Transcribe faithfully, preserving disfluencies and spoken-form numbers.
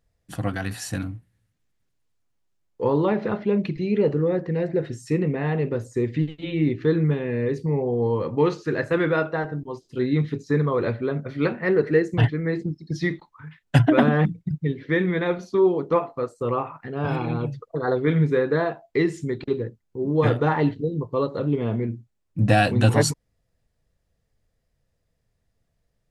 اتفرج عليه في السينما. والله في افلام كتيره دلوقتي نازله في السينما يعني، بس في فيلم اسمه، بص الاسامي بقى بتاعت المصريين في السينما والافلام، افلام حلوه، تلاقي اسم الفيلم اسمه سيكو سيكو. فالفيلم نفسه تحفه الصراحه، انا ايوه. اتفرج على فيلم زي ده اسم كده، هو باع الفيلم خلاص قبل ما يعمله. ده ده وانتاج. تص...